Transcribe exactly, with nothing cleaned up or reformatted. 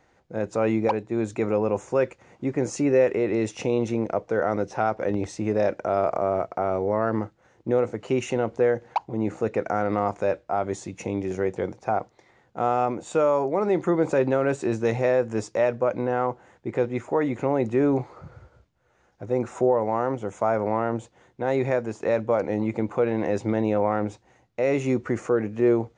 That's all you got to do is give it a little flick. You can see that it is changing up there on the top, and you see that uh, uh, alarm notification up there. When you flick it on and off, that obviously changes right there at the top. Um, so one of the improvements I noticed is they have this add button now, because before you can only do, I think, four alarms or five alarms. Now you have this add button, and you can put in as many alarms as you prefer to do.